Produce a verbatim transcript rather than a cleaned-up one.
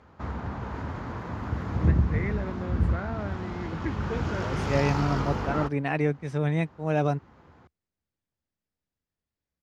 Una estrella cuando avanzaban y cosas. Sí, había unos mods tan ordinarios que se ponían como la pantalla.